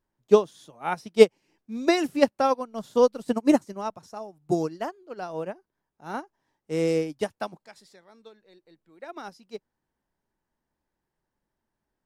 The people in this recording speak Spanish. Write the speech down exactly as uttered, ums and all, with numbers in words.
maravilloso. Así que Melfi ha estado con nosotros. Se nos, mira, se nos ha pasado volando la hora. ¿Ah? Eh, ya estamos casi cerrando el, el, el programa, así que